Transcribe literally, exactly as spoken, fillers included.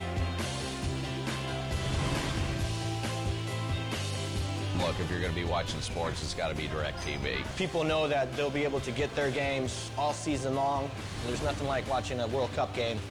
Look, if you're going to be watching sports, it's got to be DirecTV. People know that they'll be able to get their games all season long. There's nothing like watching a World Cup game